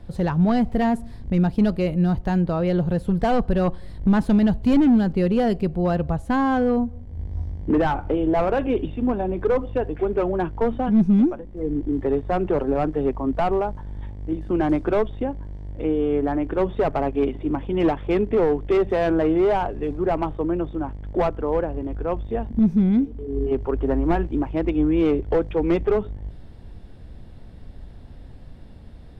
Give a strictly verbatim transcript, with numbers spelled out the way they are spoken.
las muestras, me imagino que no están todavía los resultados, pero más o menos tienen una teoría de qué pudo haber pasado. Mirá, eh, la verdad que hicimos la necropsia, te cuento algunas cosas uh-huh. que me parecen interesantes o relevantes de contarla. Se hizo una necropsia, eh, la necropsia, para que se imagine la gente o ustedes se hagan la idea, de, dura más o menos unas cuatro horas de necropsia, uh-huh. eh, porque el animal, imagínate que mide ocho metros,